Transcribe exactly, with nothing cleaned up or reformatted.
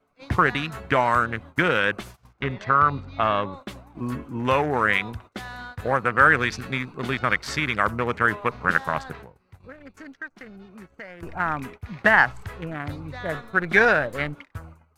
pretty darn good in terms of l- lowering, or at the very least, at least not exceeding our military footprint across the globe. Well, it's interesting you say um, best, and you said pretty good, and